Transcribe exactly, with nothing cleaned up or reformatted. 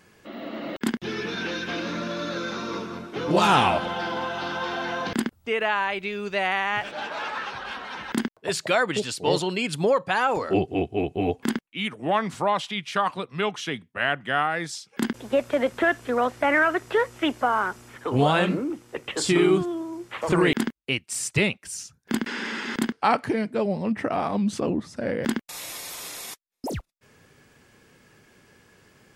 Wow. Did I do that? This garbage disposal needs more power. Oh, oh, oh, oh. Eat one frosty chocolate milkshake, bad guys. To get to the Tootsie Roll center of a Tootsie Pop. One, two, three. It stinks. I can't go on trial. I'm so sad.